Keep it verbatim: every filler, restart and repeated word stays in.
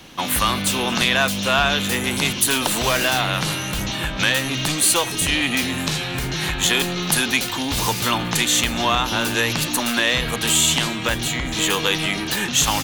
Enfin tourner la page et te voilà. Mais d'où sors-tu ? Je te découvre planté chez moi avec ton air de chien battu. J'aurais dû changer.